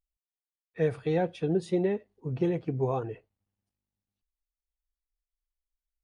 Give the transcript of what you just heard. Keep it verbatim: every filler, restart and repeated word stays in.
Ev xeyar çilmisîne û gelekî buhan e.